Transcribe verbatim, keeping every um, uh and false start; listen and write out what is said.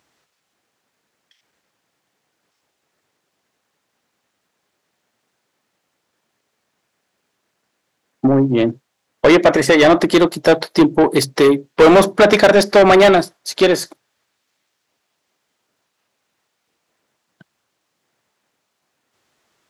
Muy bien. Oye, Patricia, ya no te quiero quitar tu tiempo. Este, podemos platicar de esto mañana, si quieres.